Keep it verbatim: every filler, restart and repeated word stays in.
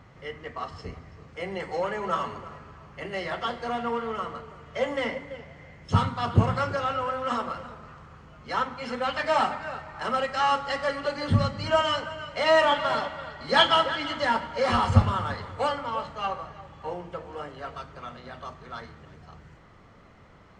එන්නේ පස්සේ. එන්නේ ඕනේ වුණාම. එන්නේ යටත් කරන්න ඕනේ වුණාම. එන්නේ සම්පත් හොරකම් කරන්න ඕනේ වුණාම. යම් කිසි රටක ඇමරිකාවත් එක යුද කිව්සුවක් තියනවා නම් ඒ රට යටත් විජිතයක් එහා සමානයි. ඕනම අවස්ථාවක ඔවුන්ට පුළුවන් යටත් කරන්න යටත් වෙලා ඉන්න නිසා.